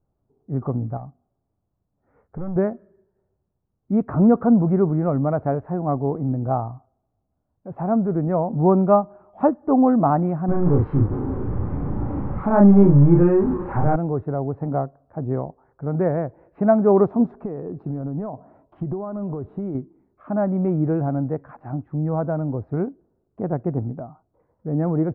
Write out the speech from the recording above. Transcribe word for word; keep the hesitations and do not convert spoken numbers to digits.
겁니다. 그런데 이 강력한 무기를 우리는 얼마나 잘 사용하고 있는가? 사람들은요, 무언가 활동을 많이 하는 것이 하나님의 일을 잘하는 것이라고 생각하죠. 그런데 신앙적으로 성숙해지면은요, 기도하는 것이 하나님의 일을 하는데 가장 중요하다는 것을 깨닫게 됩니다. 왜냐하면 우리가